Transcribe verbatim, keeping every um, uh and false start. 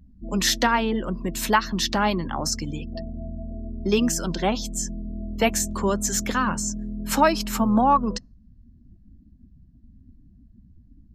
und steil und mit flachen Steinen ausgelegt. Links und rechts wächst kurzes Gras, feucht vom Morgentau